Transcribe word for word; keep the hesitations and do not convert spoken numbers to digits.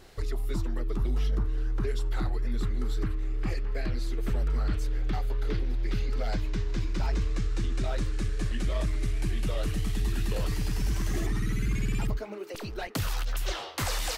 Place your fist on revolution. There's power in this music. Head balance to the front lines. Alpha cooking with the heat like heat like heat like heat like heat like heat like. Alpha coming with the heat like.